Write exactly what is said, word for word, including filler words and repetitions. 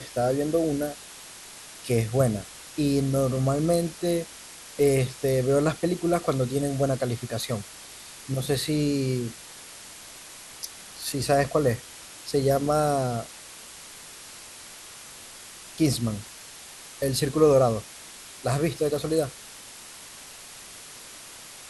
estaba viendo una que es buena. Y normalmente este, veo las películas cuando tienen buena calificación. No sé si, si sabes cuál es. Se llama Kingsman, El Círculo Dorado. ¿Las has visto de casualidad?